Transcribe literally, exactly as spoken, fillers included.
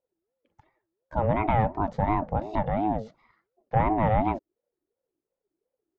Comunidad portuaria pode use primary